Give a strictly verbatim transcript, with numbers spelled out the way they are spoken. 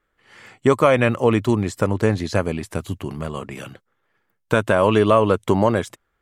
Jokainen oli tunnistanut ensisävelistä tutun melodian. Tätä oli laulettu monesti